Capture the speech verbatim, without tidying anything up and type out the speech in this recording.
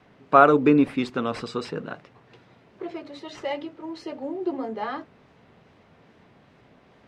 para o benefício da nossa sociedade. Prefeito, o senhor segue para um segundo mandato?